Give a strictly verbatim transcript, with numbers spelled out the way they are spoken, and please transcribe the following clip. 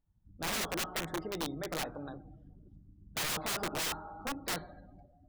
แม้เราจะรับการชูที่ไม่ดีไม่เป็นไรตรงนั้นแต่เราแค่รู้สึกว่าการ